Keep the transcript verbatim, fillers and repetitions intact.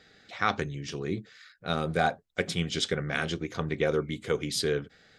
happen usually, um, that a team's just going to magically come together, be cohesive,